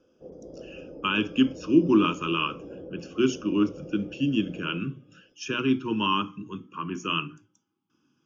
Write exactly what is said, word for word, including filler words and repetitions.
Bald gibt's Rucola-Salat mit frisch gerösteten Pinienkernen, Cherrytomaten und Parmesan.